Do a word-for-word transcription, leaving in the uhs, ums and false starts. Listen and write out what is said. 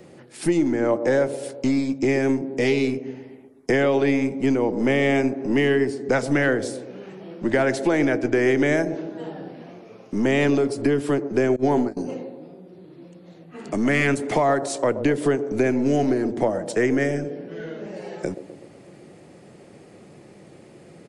Female, F E M A L E, you know, man, Mary's, that's Mary's. We got to explain that today, amen? Man looks different than woman. A man's parts are different than woman parts, amen?